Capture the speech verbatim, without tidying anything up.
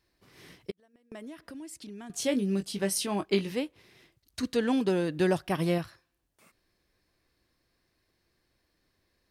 Et de la même manière, comment est-ce qu'ils maintiennent une motivation élevée tout au long de, de leur carrière ?